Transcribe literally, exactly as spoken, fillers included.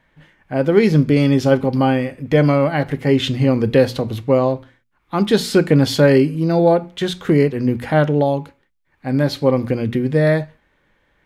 Uh, the reason being is I've got my demo application here on the desktop as well. I'm just going to say, you know what, just create a new catalog, and that's what I'm going to do there.